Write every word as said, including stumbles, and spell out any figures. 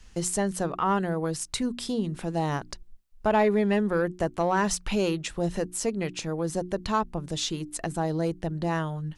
His sense of honor was too keen for that. But I remembered that the last page with its signature was at the top of the sheets as I laid them down.